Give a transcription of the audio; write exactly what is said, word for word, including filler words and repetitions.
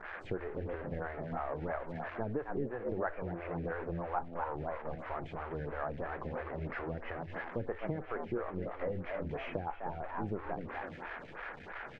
traditional uh, rails. Now this isn't directional, meaning there is no left or right or front and rear. They're identical in any direction. But the chamfer here on the edge of the shaft uh, isn't that.